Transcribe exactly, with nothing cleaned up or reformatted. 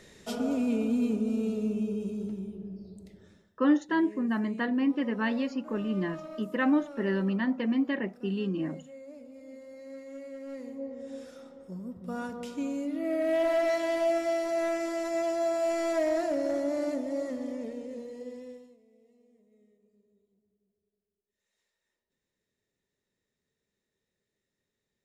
Constan fundamentalmente de valles y colinas y tramos predominantemente rectilíneos.